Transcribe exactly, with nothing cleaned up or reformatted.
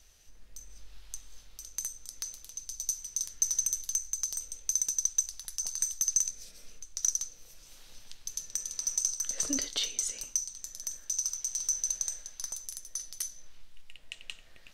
Isn't it cheesy?